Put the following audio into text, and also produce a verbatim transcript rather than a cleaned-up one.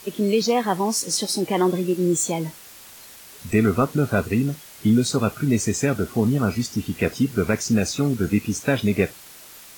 et qu'une légère avance sur son calendrier initial. Dès le vingt-neuf avril, il ne sera plus nécessaire de fournir un justificatif de vaccination ou de dépistage négatif.